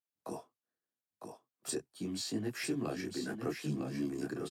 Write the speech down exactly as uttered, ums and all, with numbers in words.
Ko, ko. Předtím si nevšimla, že by naproti ní někdo